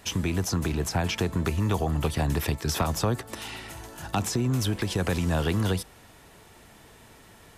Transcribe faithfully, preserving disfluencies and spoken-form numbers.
zwischen Belitz und Belitz-Heilstätten Behinderungen durch ein defektes Fahrzeug. A zehn südlicher Berliner Ring Richtung